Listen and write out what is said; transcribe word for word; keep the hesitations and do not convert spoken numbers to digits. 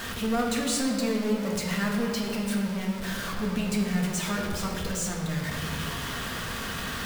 He loved her so dearly that to have her taken from him would be to have his heart plucked asunder.